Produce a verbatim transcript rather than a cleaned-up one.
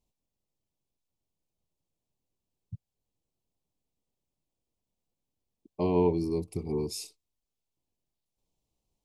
اه بالظبط خلاص.